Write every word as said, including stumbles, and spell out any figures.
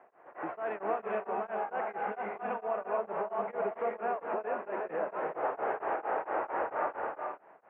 deciding to run it at the last second. He said, I don't want to run the ball, give it to someone else. Let him take the hit.